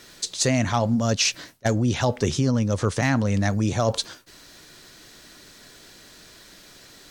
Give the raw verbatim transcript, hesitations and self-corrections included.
saying how much that we helped the healing of her family and that we helped